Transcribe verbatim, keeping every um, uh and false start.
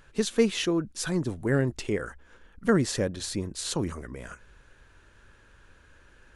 His face showed signs of wear and tear. Very sad to see in so young a man.